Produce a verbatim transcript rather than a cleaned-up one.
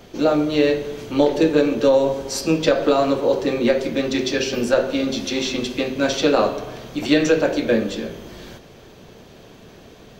Dla mnie motywem do snucia planów o tym, jaki będzie Cieszyn za pięć, dziesięć, piętnaście lat. I wiem, że taki będzie.